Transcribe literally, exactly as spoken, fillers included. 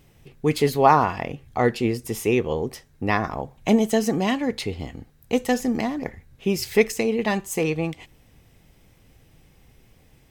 which is why Archie is disabled now. And it doesn't matter to him. It doesn't matter. He's fixated on saving